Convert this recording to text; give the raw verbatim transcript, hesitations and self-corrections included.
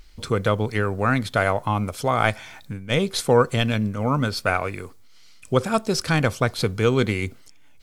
to a double ear wearing style on the fly makes for an enormous value. Without this kind of flexibility,